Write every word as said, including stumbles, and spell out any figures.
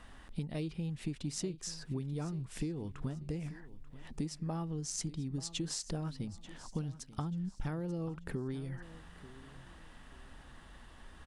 In eighteen fifty-six, when young Field went there, this marvelous city was just starting on its unparalleled career.